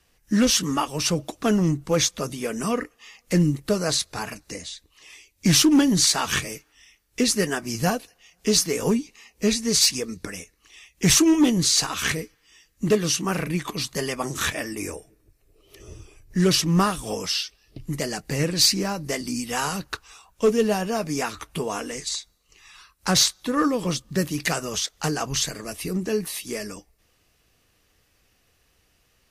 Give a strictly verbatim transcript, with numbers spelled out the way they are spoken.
Los magos ocupan un puesto de honor en todas partes, y su mensaje es de Navidad, es de hoy, es de siempre. Es un mensaje de los más ricos del Evangelio. Los magos de la Persia, del Irak o de la Arabia actuales, astrólogos dedicados a la observación del cielo,